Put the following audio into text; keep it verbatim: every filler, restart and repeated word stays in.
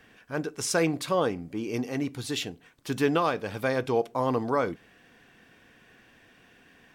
and at the same time be in any position to deny the Hevea Dorp Arnhem Road.